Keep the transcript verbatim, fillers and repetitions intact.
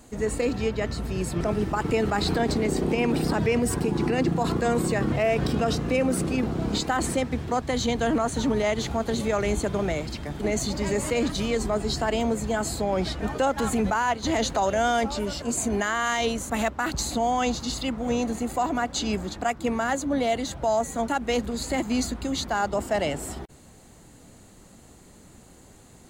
dezesseis dias de ativismo. Estamos batendo bastante nesse tema. Sabemos que de grande importância é que nós temos que estar sempre protegendo as nossas mulheres contra a violência doméstica. Nesses dezesseis dias nós estaremos em ações, em tantos em bares, restaurantes, em sinais, repartições, distribuindo os informativos para que mais mulheres possam saber do serviço que o Estado oferece.